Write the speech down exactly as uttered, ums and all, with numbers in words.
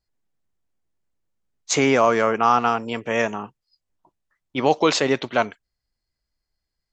Sí, obvio, obvio, no, no, ni en pedo, no. ¿Y vos cuál sería tu plan?